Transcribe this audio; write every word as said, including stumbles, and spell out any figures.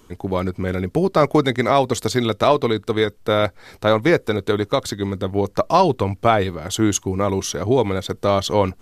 kuvaa nyt meillä, niin puhutaan kuitenkin autosta sillä, että Autoliitto viettää, tai on viettänyt yli kaksikymmentä vuotta auton päivää syyskuun alussa, ja huomenna se taas on.